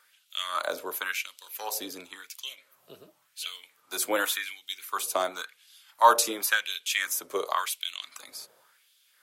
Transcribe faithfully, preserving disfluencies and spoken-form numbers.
uh, as we're finishing up our fall season here at the club. Mm-hmm. So this winter season will be the first time that our teams had a chance to put our spin on things.